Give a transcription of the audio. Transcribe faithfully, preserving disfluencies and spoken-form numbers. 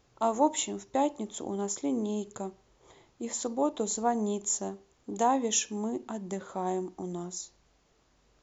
а в общем в пятницу у нас линейка и в субботу звонится давишь мы отдыхаем у нас